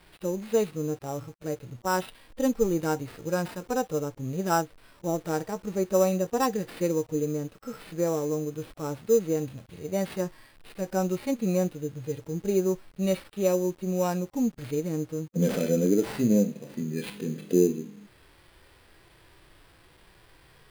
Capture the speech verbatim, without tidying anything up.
Está o desejo do Natal repleto de paz, tranquilidade e segurança para toda a comunidade. O autarca aproveitou ainda para agradecer o acolhimento que recebeu ao longo dos quase doze anos na presidência, destacando o sentimento de dever cumprido neste que é o último ano como presidente. Mensagem de agradecimento ao fim deste tempo todo